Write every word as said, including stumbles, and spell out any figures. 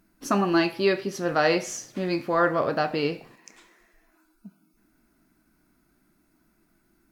someone like you a piece of advice moving forward, what would that be?